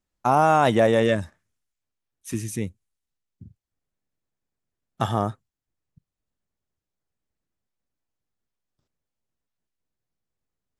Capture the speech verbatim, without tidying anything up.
Ah, ya, ya, ya. Sí, sí, sí. Ajá.